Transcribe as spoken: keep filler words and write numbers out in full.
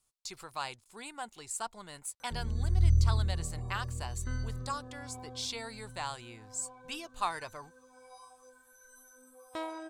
to provide free monthly supplements and unlimited telemedicine access with doctors that share your values. Be a part of a